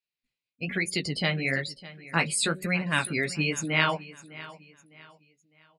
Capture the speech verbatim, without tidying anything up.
increased it to ten years. Uh, he served three and a half years. He is now